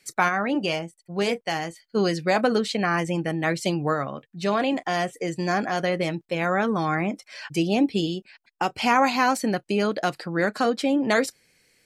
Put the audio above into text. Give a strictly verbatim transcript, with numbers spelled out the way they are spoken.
inspiring guest with us who is revolutionizing the nursing world. Joining us is none other than Farah Laurent, D N P, a powerhouse in the field of career coaching, nurse